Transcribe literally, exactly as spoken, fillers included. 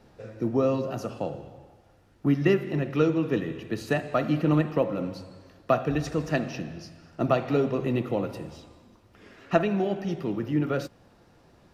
the world as a whole. We live in a global village beset by economic problems, by political tensions, and by global inequalities. Having more people with universal